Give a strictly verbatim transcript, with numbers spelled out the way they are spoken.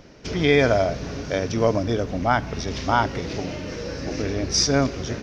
Vieira, é, de igual maneira com o M A C, presidente M A C, com o presidente Santos.